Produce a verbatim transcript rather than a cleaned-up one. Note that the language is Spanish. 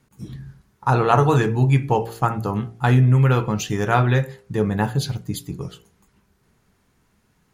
A lo largo de Boogie Pop Phantom hay un número considerable de homenajes artísticos.